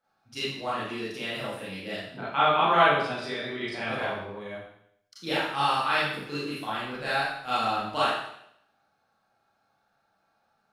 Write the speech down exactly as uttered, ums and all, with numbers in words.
didn't wanna do the Tannehill thing again. No, I'm I'm riding with Tennessee. I think we use Okay. Tannehill over Julio. Yeah, uh, I'm completely fine with that, um, but